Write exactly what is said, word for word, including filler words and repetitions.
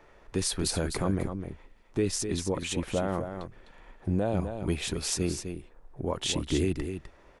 This was her coming. This is what she found. And now we shall see what she did.